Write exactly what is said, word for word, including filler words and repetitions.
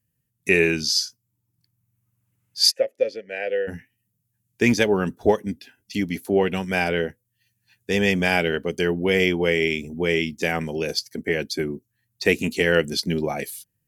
is stuff doesn't matter. Things that were important to you before don't matter. They may matter, but they're way, way, way down the list compared to taking care of this new life.